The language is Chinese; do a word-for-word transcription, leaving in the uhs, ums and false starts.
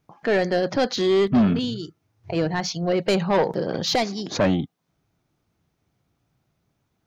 个人的特质、能力，嗯、还有他行为背后的善意。善意。